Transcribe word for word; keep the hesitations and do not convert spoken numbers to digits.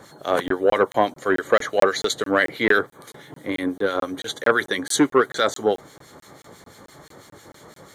uh, your water pump for your freshwater system right here, and um, just everything super accessible.